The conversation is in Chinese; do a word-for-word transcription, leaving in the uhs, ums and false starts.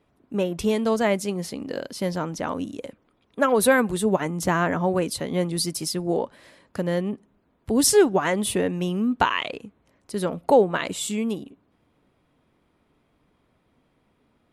每天都在进行的线上交易耶。那我虽然不是玩家，然后我也承认就是其实我可能不是完全明白这种购买虚拟